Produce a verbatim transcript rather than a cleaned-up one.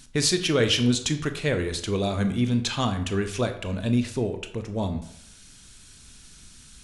His situation was too precarious to allow him even time to reflect on any thought but one.